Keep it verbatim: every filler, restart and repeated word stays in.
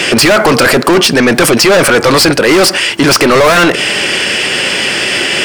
ofensiva contra head coach de mente ofensiva, enfrentándose entre ellos y los que no lo hagan